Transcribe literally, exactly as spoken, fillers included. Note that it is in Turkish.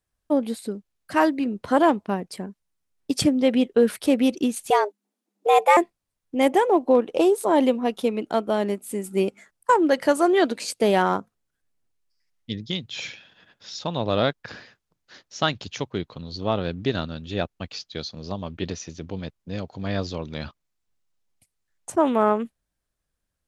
Yolcusu, kalbim paramparça. İçimde bir öfke, bir isyan. Neden? Neden o gol? Ey zalim hakemin adaletsizliği. Tam da kazanıyorduk işte ya. İlginç. Son olarak sanki çok uykunuz var ve bir an önce yatmak istiyorsunuz ama biri sizi bu metni okumaya zorluyor. Tamam.